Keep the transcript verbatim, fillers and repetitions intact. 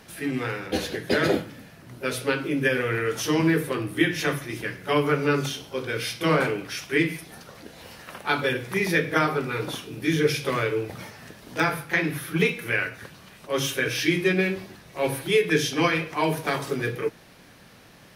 Vielmals gehört, dass man in der Eurozone von wirtschaftlicher Governance oder Steuerung spricht, aber diese Governance und diese Steuerung darf kein Flickwerk aus verschiedenen, auf jedes neu auftauchende Problem